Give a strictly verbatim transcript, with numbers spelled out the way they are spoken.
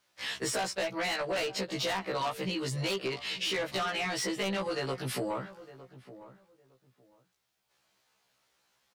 The suspect ran away, took the jacket off, and he was naked. Sheriff Don Aaron says they know who they're looking for.